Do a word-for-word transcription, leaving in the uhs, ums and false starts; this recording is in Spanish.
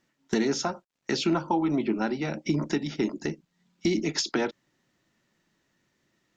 Teresa es una joven millonaria, inteligente y experta.